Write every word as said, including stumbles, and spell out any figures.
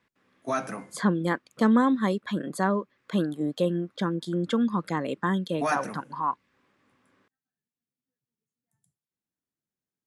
尋日咁啱喺坪洲坪漁徑撞見中學隔離班嘅舊同學